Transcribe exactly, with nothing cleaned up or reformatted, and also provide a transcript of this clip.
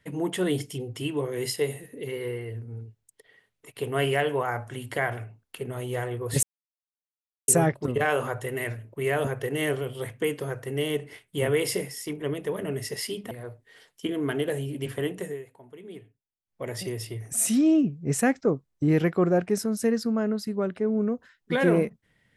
Es mucho de instintivo a veces, eh, de que no hay algo a aplicar, que no hay algo, Es- sino Exacto. cuidados a tener, cuidados a tener, respetos a tener, y a veces simplemente, bueno, necesitan, tienen maneras di- diferentes de descomprimir, por así Eh, decir. Sí, exacto. Y recordar que son seres humanos igual que uno y que Claro,